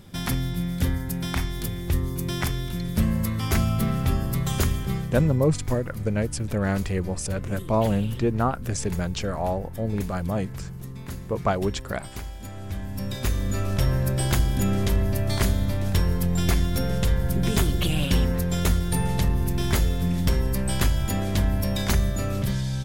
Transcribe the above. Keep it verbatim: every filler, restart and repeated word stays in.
Then the most part of the Knights of the Round Table said that Balin did not this adventure all only by might, but by witchcraft. Be game.